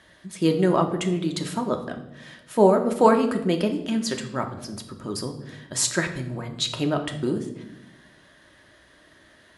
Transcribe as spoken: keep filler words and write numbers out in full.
He had no opportunity to follow them, for before he could make any answer to Robinson's proposal, a strapping wench came up to Booth.